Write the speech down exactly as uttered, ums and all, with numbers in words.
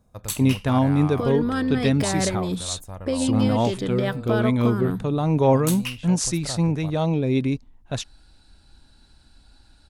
Kinit-down in the boat to Dempsey's house. Soon after, going over to Llangorren and seizing the young lady as